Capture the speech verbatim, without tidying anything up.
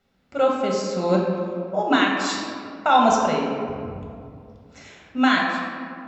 Professor, o mate. Palmas para ele. Mate.